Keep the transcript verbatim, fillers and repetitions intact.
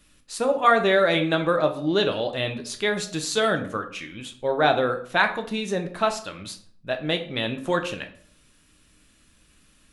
So are there a number of little and scarce discerned virtues, or rather faculties and customs, that make men fortunate.